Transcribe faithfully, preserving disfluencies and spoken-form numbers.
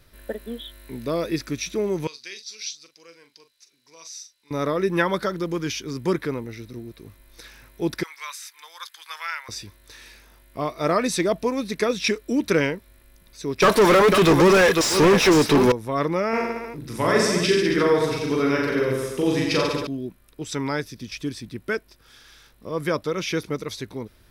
твърдиш? Да, изключително въздействаш за пореден път глас на Рали. Няма как да бъдеш сбъркана, между другото. От към глас. Много разпознаваема си. А, Рали, сега първо ти каза, че утре се очаква времето да бъде слънчево тук във Варна. двайсет и четири градуса ще бъде някъде в този час около осемнайсет и четирийсет и пет. Вятъра шест метра в секунда.